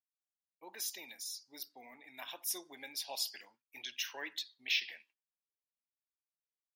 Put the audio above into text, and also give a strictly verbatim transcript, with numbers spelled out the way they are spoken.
Augustinus was born in the Hutzel Women's Hospital in Detroit, Michigan.